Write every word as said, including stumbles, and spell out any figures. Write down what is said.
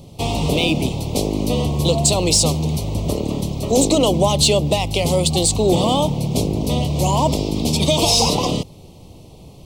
Maybe. Look, tell me something. Who's gonna watch your back at Hurston School, huh? Rob?